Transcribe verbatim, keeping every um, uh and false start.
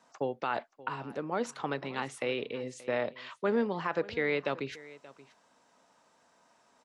But um, the most common thing I see is that women will have a period, they'll be